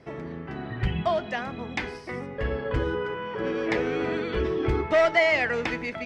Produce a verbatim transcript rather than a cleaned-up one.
o damos poder vivificar.